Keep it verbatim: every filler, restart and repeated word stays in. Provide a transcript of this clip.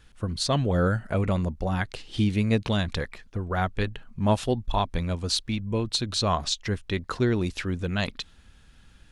From somewhere out on the black, heaving Atlantic, the rapid, muffled popping of a speedboat's exhaust drifted clearly through the night.